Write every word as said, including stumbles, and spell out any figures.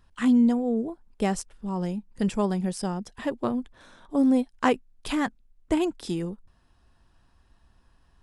I know, gasped Polly, controlling her sobs. I won't. Only I can't thank you.